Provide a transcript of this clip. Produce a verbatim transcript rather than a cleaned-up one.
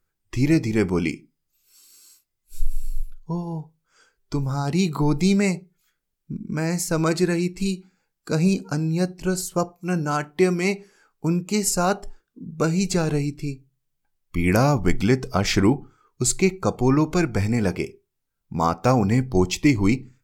धीरे धीरे बोली, ओ तुम्हारी गोदी में। मैं समझ रही थी कहीं अन्यत्र स्वप्न नाट्य में उनके साथ बही जा रही थी। पीड़ा विगलित अश्रु उसके कपोलों पर बहने लगे। माता उन्हें पोंछती हुई